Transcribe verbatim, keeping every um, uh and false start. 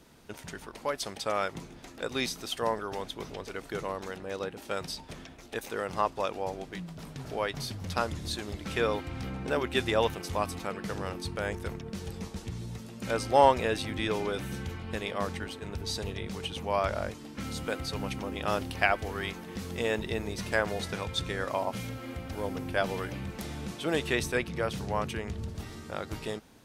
infantry for quite some time, at least the stronger ones with ones that have good armor and melee defense. If they're in Hoplite Wall, will be quite time consuming to kill, and that would give the elephants lots of time to come around and spank them, as long as you deal with any archers in the vicinity, which is why I spent so much money on cavalry and in these camels to help scare off Roman cavalry. So in any case, thank you guys for watching. Uh, good game.